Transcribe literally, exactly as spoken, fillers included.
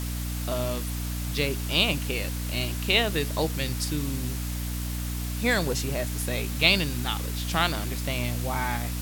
of Jake and Kev, and Kev is open to hearing what she has to say, gaining the knowledge, trying to understand why